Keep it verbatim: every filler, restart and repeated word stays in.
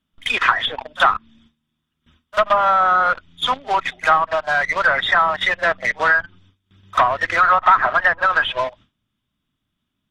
地毯式轰炸。那么中国主张的呢，有点像现在美国人搞，就比如说打海湾战争的时候，